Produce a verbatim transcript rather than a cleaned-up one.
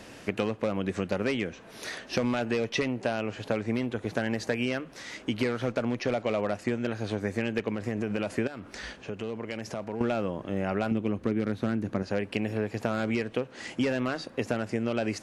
que todos podamos disfrutar de ellos. Son más de ochenta los establecimientos que están en esta guía y quiero resaltar mucho la colaboración de las asociaciones de comerciantes de la ciudad, sobre todo porque han estado por un lado eh, hablando con los propios restaurantes para saber quiénes son los que estaban abiertos y además están haciendo la distribución